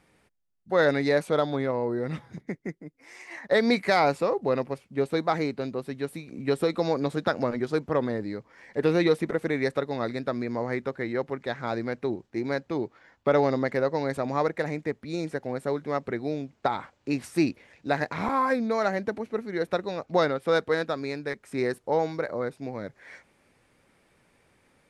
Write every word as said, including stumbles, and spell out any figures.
Bueno, ya eso era muy obvio, ¿no? En mi caso, bueno, pues yo soy bajito, entonces yo sí, yo soy como, no soy tan, bueno, yo soy promedio. Entonces yo sí preferiría estar con alguien también más bajito que yo, porque, ajá, dime tú, dime tú. Pero bueno, me quedo con esa. Vamos a ver qué la gente piensa con esa última pregunta. Y sí, la gente, ay, no, la gente pues prefirió estar con, bueno, eso depende también de si es hombre o es mujer.